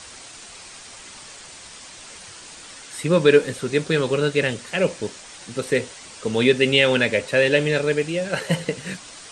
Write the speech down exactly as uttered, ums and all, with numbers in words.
Sí, po, pero en su tiempo yo me acuerdo que eran caros, pues. Entonces, como yo tenía una cachada de láminas repetidas,